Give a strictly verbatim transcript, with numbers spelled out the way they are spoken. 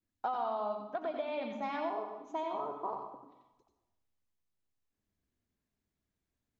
Ờ, nó bê đê làm sao á, sao á, có